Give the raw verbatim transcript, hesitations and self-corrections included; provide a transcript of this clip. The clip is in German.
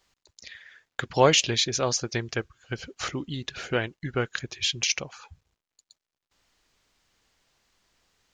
Gebräuchlich ist außerdem der Begriff Fluid für einen überkritischen Stoff.